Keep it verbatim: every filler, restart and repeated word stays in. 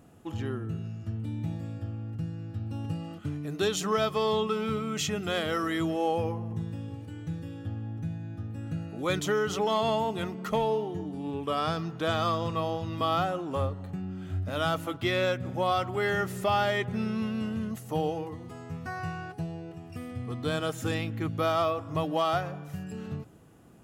In this revolutionary war, winter's long and cold, I'm down on my luck, and I forget what we're fighting for. But then I think about my wife